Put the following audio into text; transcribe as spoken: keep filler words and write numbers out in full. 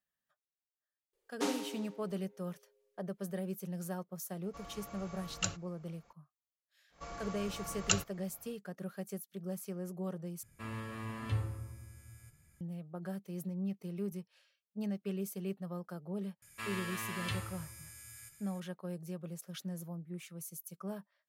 Когда еще не подали торт, а до поздравительных залпов салютов честь новобрачных было далеко. Когда еще все триста гостей, которых отец пригласил из города, и богатые и знаменитые люди не напились элитного алкоголя и вели себя адекватно. Но уже кое-где были слышны звон бьющегося стекла,